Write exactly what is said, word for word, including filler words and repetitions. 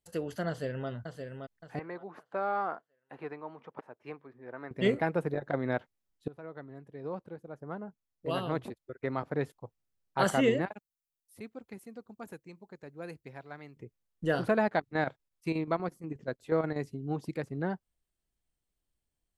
te gustan hacer, hermano? Hacer, hermano. A mí me gusta, es que tengo muchos pasatiempos, sinceramente. Me ¿Sí? encanta salir a caminar. Yo salgo a caminar entre dos, tres veces a la semana, en las Wow. noches, porque es más fresco. A Así, ¿eh? caminar, sí, porque siento que es un pasatiempo que te ayuda a despejar la mente. Tú Ya. sales a caminar, sin, vamos, sin distracciones, sin música, sin nada.